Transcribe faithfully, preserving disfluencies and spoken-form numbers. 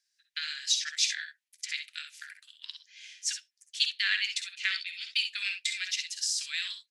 uh, structure type of vertical wall. So keep that into account. We won't be going too much into soil